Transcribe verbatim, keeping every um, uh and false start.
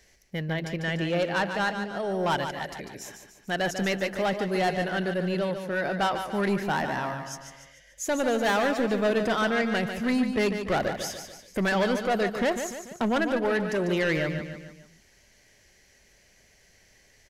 In nineteen ninety-eight, I've gotten a lot of tattoos. I'd estimate that collectively I've been under the needle for about forty-five hours. Some of those hours were devoted to honoring my three big brothers. For my oldest brother, Chris, I wanted the word delirium